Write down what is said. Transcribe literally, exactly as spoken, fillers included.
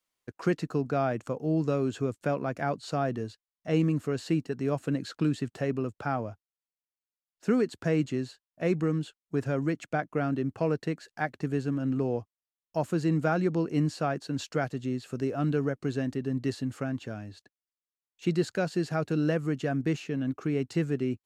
a critical guide for all those who have felt like outsiders, aiming for a seat at the often exclusive table of power. Through its pages, Abrams, with her rich background in politics, activism, and law, offers invaluable insights and strategies for the underrepresented and disenfranchised. She discusses how to leverage ambition and creativity